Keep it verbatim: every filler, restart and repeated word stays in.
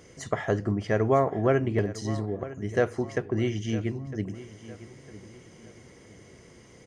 Tettweḥḥid deg umkerwa war nnger n tzizwa, di tafukt akked yijeǧǧigen deg